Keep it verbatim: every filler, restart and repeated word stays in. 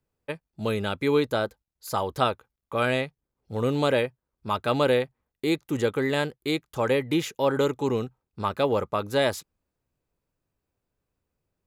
मैनापी वयतात सावथाक कळ्ळें म्हणून मरे म्हाका मरे एक तुज्या कडल्यान एक थोडे डीश ऑर्डर करून म्हाका व्हरपाक जाय आस.